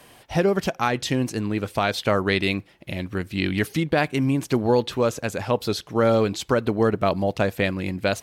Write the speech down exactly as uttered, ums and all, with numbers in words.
Head over to iTunes and leave a five-star rating and review. Your feedback, it means the world to us as it helps us grow and spread the word about multifamily investing.